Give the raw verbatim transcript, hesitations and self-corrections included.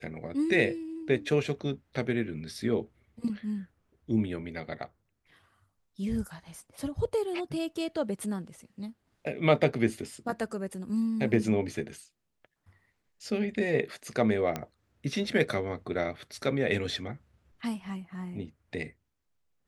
たいなのがあっうーて、で、ん。朝食食べれるんですよ。うんうん。海を見ながら。優雅ですね。それホテルの提携とは別なんですよね。え全く別です。全く別の。うーえ別のおん。店です。それでふつかめは、いちにちめ鎌倉、ふつかめは江ノ島はいはいはい。に行って、